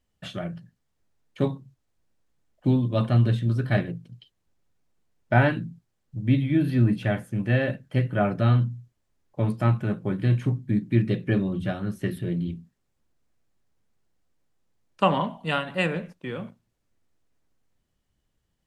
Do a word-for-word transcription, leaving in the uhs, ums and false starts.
Vardı. Çok cool vatandaşımızı kaybettik. Ben bir yüzyıl içerisinde tekrardan Konstantinopol'de çok büyük bir deprem olacağını size söyleyeyim. Tamam yani evet diyor.